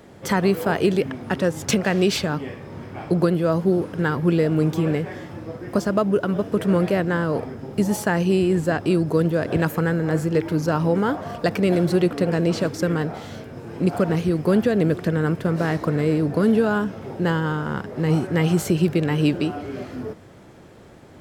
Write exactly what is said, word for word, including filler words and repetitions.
taarifa ili atatenganisha ugonjwa huu na ule mwingine. Kwa sababu ambapo tumeongea nao, hizi sahihi za hii ugonjwa inafanana na zile tu za homa, lakini ni mzuri kutenganisha kusema niko na hii ugonjwa, nimekutana na mtu ambaye ako na hii ugonjwa na na, na hisi hivi na hivi.